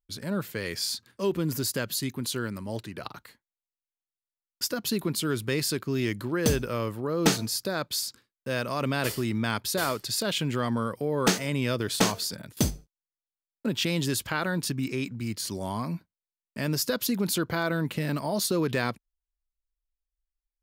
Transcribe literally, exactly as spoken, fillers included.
interface opens the step sequencer in the multi-dock. Step sequencer is basically a grid of rows and steps that automatically maps out to Session Drummer or any other soft synth. I'm going to change this pattern to be eight beats long, and the step sequencer pattern can also adapt